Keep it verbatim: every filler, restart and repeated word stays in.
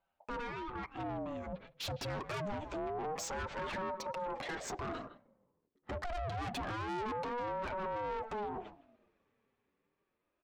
To do everything so for you to be impossible.